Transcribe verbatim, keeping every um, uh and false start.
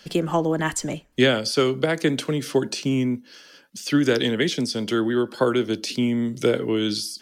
became Holoanatomy. Yeah. So back in twenty fourteen, through that Innovation Center, we were part of a team that was